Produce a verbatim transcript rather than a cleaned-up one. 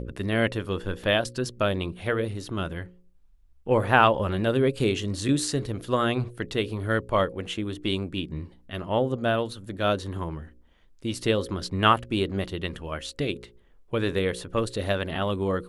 but the narrative of Hephaestus binding Hera, his mother, or how, on another occasion, Zeus sent him flying for taking her part when she was being beaten, and all the battles of the gods in Homer. These tales must not be admitted into our state, whether they are supposed to have an allegorical